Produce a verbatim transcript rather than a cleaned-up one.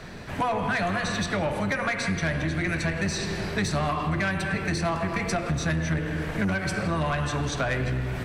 Well, hang on, let's just go off. We're going to make some changes. We're going to take this this arc, we're going to pick this up. It picked up concentric. You'll notice that the lines all stayed.